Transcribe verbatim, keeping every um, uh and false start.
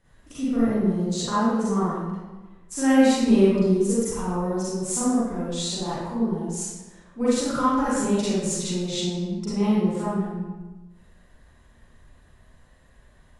Keeper image out of his mind, so that he should be able to use its powers with some approach to that coolness which the complex nature of the situation demanded from him.